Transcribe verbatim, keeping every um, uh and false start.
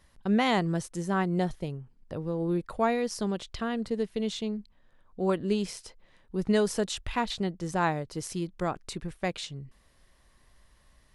A man must design nothing that will require so much time to the finishing, or at least with no such passionate desire to see it brought to perfection.